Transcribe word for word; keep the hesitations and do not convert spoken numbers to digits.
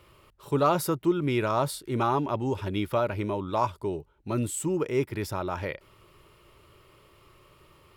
خُلاصۃُ المیراث امام ابو حنیفہ رحمہ اللہ کو منسوب ایک رسالہ ہے۔